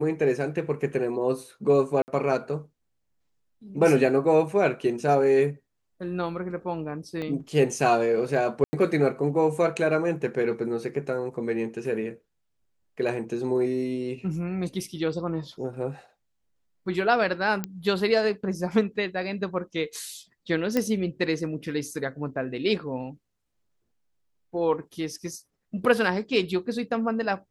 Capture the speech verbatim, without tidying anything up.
muy interesante porque tenemos God of War para rato. Bueno, Sí, ya no God of War, quién sabe, el nombre que le pongan, sí. quién sabe. O sea, pueden continuar con God of War claramente, pero pues no sé qué tan conveniente sería. Que la gente es muy... Ujú, muy quisquillosa con eso. Ajá. Pues yo la verdad, yo sería de, precisamente de esta gente porque yo no sé si me interese mucho la historia como tal del hijo, porque es que es un personaje que yo que soy tan fan de la